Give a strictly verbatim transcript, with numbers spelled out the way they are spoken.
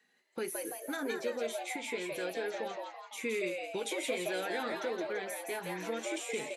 会死，那你就会去选择，就是说去不去选择让这五个人死掉，还是说去选